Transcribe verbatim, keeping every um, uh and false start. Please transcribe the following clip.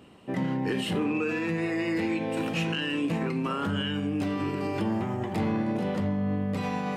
It's too late to change your mind.